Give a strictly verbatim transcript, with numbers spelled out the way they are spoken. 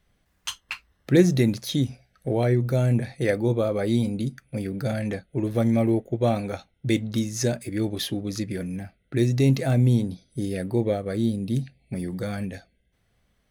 Pulezidenti ki owa Uganda eyagoba abayindi mu Uganda oluvannyuma lw'okuba nga beddizza ebyobusuubuzi byonna? Pulezidenti Amin ye yagoba abayindi mu Uganda.